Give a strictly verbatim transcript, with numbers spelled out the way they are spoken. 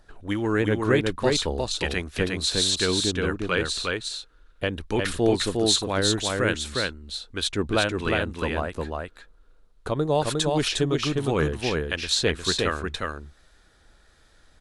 We were in we a were great, in a great bustle, bustle, getting things, things stowed, stowed in their place, in their place and boatfuls of the squire's, of the squire's friends, friends, Mister Blandly and the like, the like, coming off coming to off wish him a good voyage, voyage and a safe, and a safe return. return.